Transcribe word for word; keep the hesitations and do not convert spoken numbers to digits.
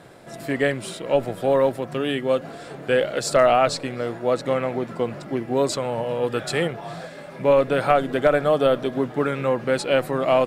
A few games zero for four, zero for three, what they start asking like what's going on with with Wilson or, or the team. But they have, they gotta know that we're putting our best effort out